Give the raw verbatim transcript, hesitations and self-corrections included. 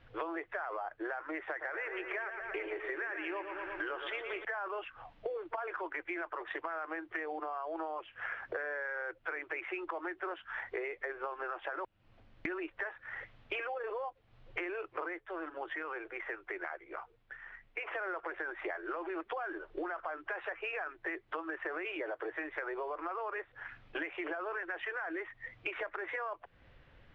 donde estaba la mesa académica, el escenario, los invitados, un palco que tiene aproximadamente uno a unos eh, treinta y cinco metros, eh, donde nos alojan periodistas, y luego el resto del Museo del Bicentenario. Eso era lo presencial. Lo virtual, una pantalla gigante donde se veía la presencia de gobernadores, legisladores nacionales, y se apreciaba